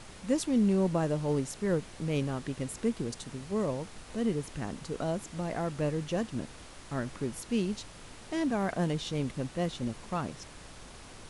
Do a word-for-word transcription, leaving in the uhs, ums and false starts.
This renewal by the Holy Spirit may not be conspicuous to the world, but it is patent to us by our better judgment, our improved speech, and our unashamed confession of Christ.